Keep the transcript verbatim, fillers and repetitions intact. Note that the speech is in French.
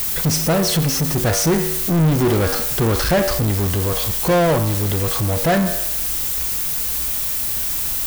principal sur ce qui s'était passé au niveau de votre, de votre être, au niveau de votre corps, au niveau de votre montagne.